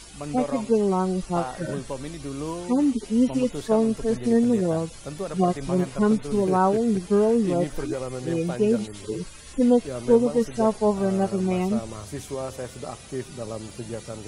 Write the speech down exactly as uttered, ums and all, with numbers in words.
mendorong Pak Gultom ini dulu memutuskan untuk menjadi pendeta. Tentu ada pertimbangan tertentu. Ini perjalanan yang panjang ini. Ya, memang sejak uh, masa mahasiswa saya sudah aktif dalam kegiatan